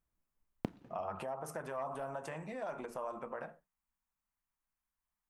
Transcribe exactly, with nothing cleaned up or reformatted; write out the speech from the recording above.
आ, क्या आप इसका जवाब जानना चाहेंगे या अगले सवाल पे बढ़े?